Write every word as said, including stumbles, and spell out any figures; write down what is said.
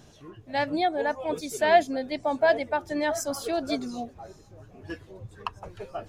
L'avenir de l'apprentissage ne dépend pas des partenaires sociaux, dites-vous.